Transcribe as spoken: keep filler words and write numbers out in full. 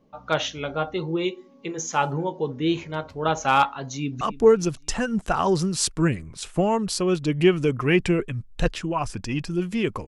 कश लगाते हुए इन साधुओं को देखना थोड़ा सा अजीब। Upwards of ten thousand springs formed so as to give the greater impetuosity to the vehicle.